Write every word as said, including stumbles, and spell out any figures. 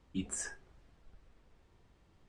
Itz